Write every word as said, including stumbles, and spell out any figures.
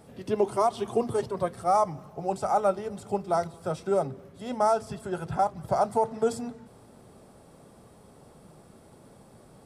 die demokratischen Grundrechte untergraben, um unser aller Lebensgrundlagen zu zerstören, jemals sich für ihre Taten verantworten müssen?